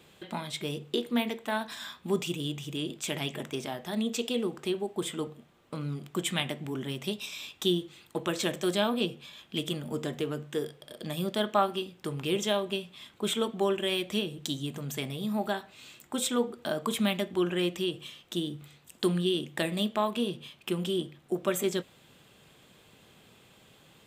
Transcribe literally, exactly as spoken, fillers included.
पहुंच गए। एक मेंढक था, वो धीरे धीरे चढ़ाई करते जा रहा था। नीचे के लोग थे, वो कुछ लोग कुछ मेंढक बोल रहे थे कि ऊपर चढ़ तो जाओगे लेकिन उतरते वक्त नहीं उतर पाओगे, तुम गिर जाओगे। कुछ लोग बोल रहे थे कि ये तुमसे नहीं होगा। कुछ लोग कुछ मेंढक बोल रहे थे कि तुम ये कर नहीं पाओगे क्योंकि ऊपर से जब